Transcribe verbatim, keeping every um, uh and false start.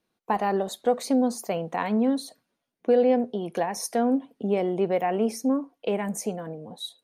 Para los próximos treinta años, William E. Gladstone y el liberalismo eran sinónimos.